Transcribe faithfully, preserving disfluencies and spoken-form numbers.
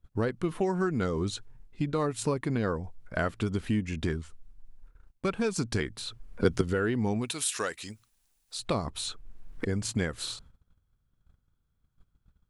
Right before her nose, he darts like an arrow after the fugitive, but hesitates at the very moment of striking, stops, and sniffs.